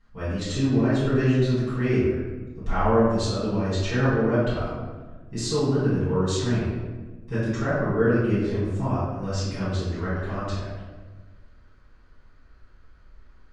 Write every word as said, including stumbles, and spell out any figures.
When these two wise provisions of the Creator, the power of this otherwise terrible reptile, is so limited or restrained that the trapper rarely gives him thought unless he comes in direct contact.